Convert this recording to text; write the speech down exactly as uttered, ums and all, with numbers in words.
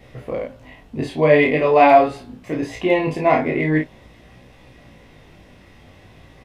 foot. This way it allows for the skin to not get irritated.